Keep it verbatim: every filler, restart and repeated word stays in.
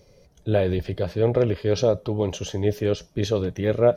La edificación religiosa tuvo en sus inicios piso de tierra